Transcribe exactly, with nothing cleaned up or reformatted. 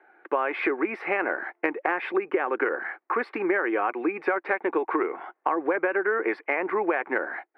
By Cherise Hanner and Ashley Gallagher. Christy Marriott leads our technical crew. Our web editor is Andrew Wagner.